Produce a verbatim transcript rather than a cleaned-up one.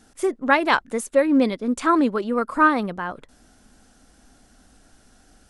Sit right up this very minute and tell me what you are crying about.